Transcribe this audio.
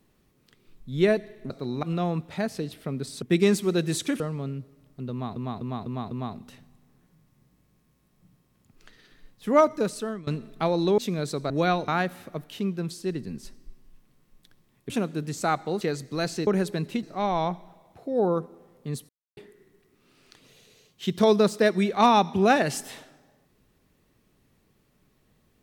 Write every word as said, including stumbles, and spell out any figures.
Yet, the known passage from the begins with a description of the Sermon on the Mount, the Mount, the Mount, the Mount, the Mount. Throughout the sermon, our Lord is teaching us about the well life of kingdom citizens. The of the disciples, as blessed, the Lord has been teaching all poor in spirit. He told us that we are blessed.